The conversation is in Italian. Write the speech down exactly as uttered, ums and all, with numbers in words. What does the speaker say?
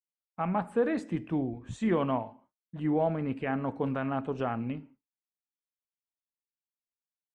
Ammazzeresti tu, sì o no, gli uomini che hanno condannato Gianni?